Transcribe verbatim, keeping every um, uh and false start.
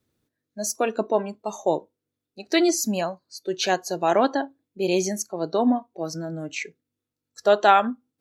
насколько помнит Пахом, никто не смел стучаться в ворота Березинского дома поздно ночью. «Кто там?»